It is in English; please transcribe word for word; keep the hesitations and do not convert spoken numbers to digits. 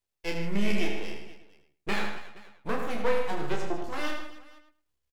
immediately. Now, monthly rate on the visible plan,